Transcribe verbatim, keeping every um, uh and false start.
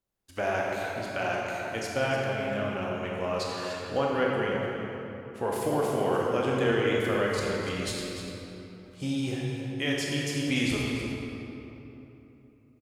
He's back. He's back. It's back. I mean, no, no, make laws. One red green for a four four legendary Phyrexian Beast. He, it's E T Bs with